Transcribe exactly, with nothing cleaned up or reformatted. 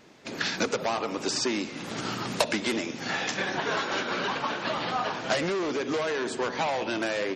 At the bottom of the sea, a beginning. I knew that lawyers were held in a